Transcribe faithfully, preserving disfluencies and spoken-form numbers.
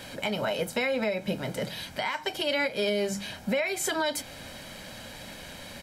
Anyway, it's very, very pigmented. The applicator is very similar to